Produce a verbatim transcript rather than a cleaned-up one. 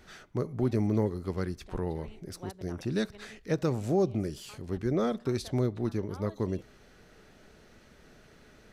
Мы будем много говорить про искусственный интеллект. Это вводный вебинар, то есть мы будем знакомить